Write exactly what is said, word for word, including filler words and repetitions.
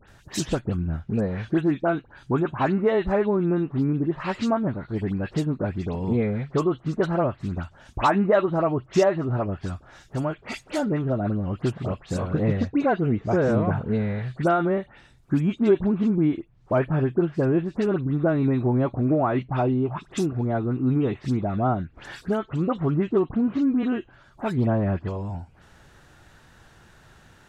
쓸 수밖에 없나. 네. 그래서 일단 먼저 반지하에 살고 있는 국민들이 사십만 명 가까이 됩니다. 최근까지도. 예. 저도 진짜 살아봤습니다. 반지하도 살아보고 지하에서도 살아봤어요. 정말 쾌쾌한 냄새가 나는 건 어쩔 수가 없어요. 예. 특비가 좀 있어요. 맞습니다. 예. 그 다음에 그 이쪽에 통신비 와이파이를 끌었어요. 그래서 최근에 민주당이 낸 공약, 공공 와이파이 확충 공약은 의미가 있습니다만, 그냥 좀 더 본질적으로 통신비를 확 인하해야죠.